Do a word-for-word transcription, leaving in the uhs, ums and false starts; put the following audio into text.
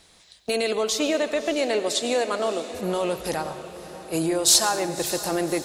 Ni en el bolsillo de Pepe ni en el bolsillo de Manolo. No lo esperaba. Ellos saben perfectamente